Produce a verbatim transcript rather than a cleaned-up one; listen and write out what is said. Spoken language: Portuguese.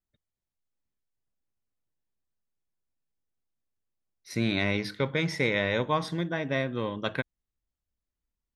Sim, é isso que eu pensei. É, eu gosto muito da ideia do, da